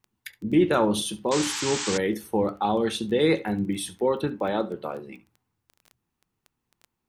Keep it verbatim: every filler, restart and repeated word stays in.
Beta was supposed to operate four hours a day and be supported by advertising.